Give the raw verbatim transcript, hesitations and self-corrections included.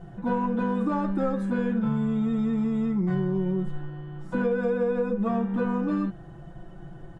conduza teus filhinhos cedo ao trono